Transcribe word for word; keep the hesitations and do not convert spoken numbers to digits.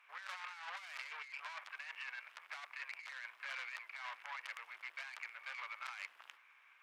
We're on our way. We lost an engine and stopped in here instead of in California, but we'll be back in the middle of the night.